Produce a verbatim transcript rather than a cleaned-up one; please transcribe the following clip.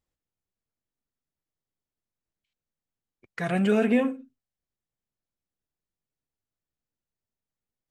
करण जौहर क्यों?